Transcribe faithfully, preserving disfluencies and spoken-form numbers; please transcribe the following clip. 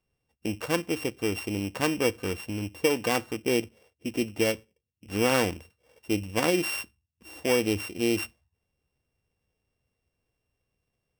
encompass a person, encumber a person, until, God forbid, he could get drowned. The advice for this is